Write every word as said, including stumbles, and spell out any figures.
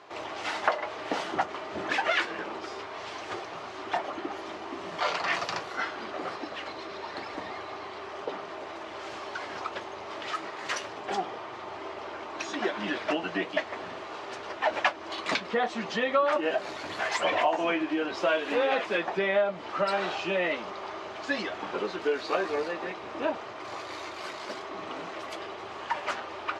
You just pulled the dicky. Catch your jig off? Yeah. All the way to the other side of the That's egg. a damn crying shame. See ya. Those are better size, aren't they, Dick? Yeah.